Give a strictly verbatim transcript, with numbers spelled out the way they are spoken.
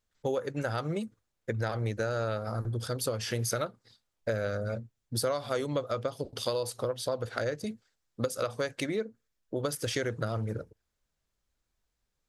هو ابن عمي. ابن عمي ده عنده خمسة وعشرين سنة. آه بصراحة يوم ما ببقى باخد خلاص قرار صعب في حياتي، بسأل أخويا الكبير وبستشير ابن عمي ده.